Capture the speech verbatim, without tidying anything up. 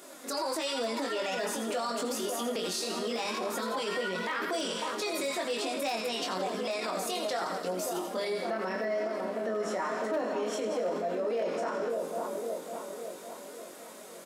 总统蔡英文特别来到新庄出席新北市宜兰同乡会会员大会，致辞特别称赞在场的宜兰老县长游锡堃。那么呢，都想特别谢谢我们游院长。